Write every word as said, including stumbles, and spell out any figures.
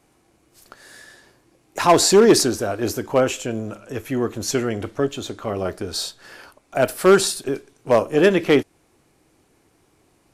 How serious is that is the question if you were considering to purchase a car like this. At first, it, well, it indicates